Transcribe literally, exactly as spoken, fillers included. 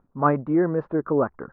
My dear Mister Collector,